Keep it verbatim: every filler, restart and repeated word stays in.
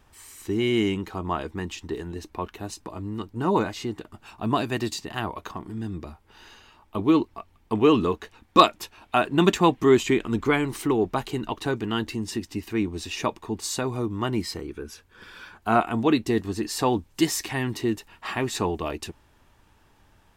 think I might have mentioned it in this podcast, but I'm not. No, actually, I might have edited it out. I can't remember. I will. I will look. But uh, number twelve Brewer Street on the ground floor back in October nineteen sixty-three was a shop called Soho Money Savers, uh, and what it did was it sold discounted household items.